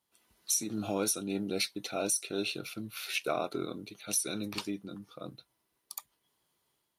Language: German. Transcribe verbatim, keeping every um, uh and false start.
Sieben Häuser neben der Spitalskirche, fünf Stadel und die Kaserne gerieten in Brand.